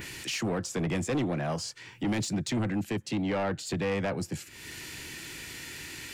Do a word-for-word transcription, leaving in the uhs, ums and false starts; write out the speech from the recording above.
Schwartz than against anyone else. You mentioned the two hundred fifteen yards today. That was the